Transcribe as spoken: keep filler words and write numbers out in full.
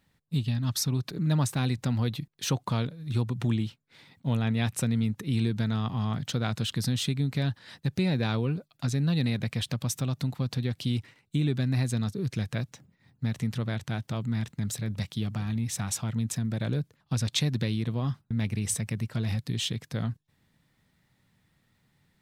Igen, abszolút. Nem azt állítom, hogy sokkal jobb buli online játszani, mint élőben a, a csodálatos közönségünkkel, de például az egy nagyon érdekes tapasztalatunk volt, hogy aki élőben nehezen az ötletet, mert introvertáltabb, mert nem szeret bekiabálni száz harminc ember előtt, az a chatbe írva megrészegedik a lehetőségtől.